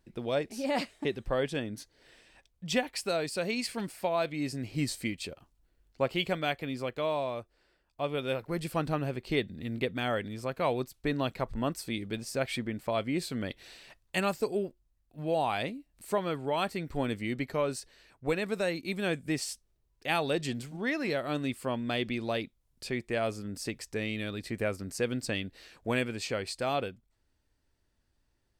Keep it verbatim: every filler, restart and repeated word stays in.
hit the weights, yeah. hit the proteins. Jax, though, so he's from five years in his future. Like, he come back and he's like, oh, I've got, like, where'd you find time to have a kid and get married? And he's like, oh, well, it's been like a couple of months for you, but it's actually been five years for me. And I thought, well, why? From a writing point of view, because whenever they, even though this, our legends really are only from maybe late two thousand sixteen, early two thousand seventeen, whenever the show started,